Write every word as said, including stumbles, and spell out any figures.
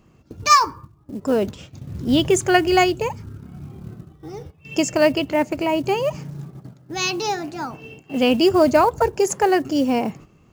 Good. ये किस colour की लाइट है? हुँ? किस कलर की ट्रैफिक लाइट है ये? रेडी हो जाओ। रेडी हो जाओ, पर किस कलर की है?